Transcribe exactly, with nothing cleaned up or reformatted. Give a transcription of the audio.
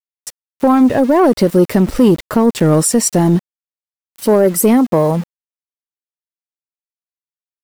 formed a relatively complete cultural system. For example,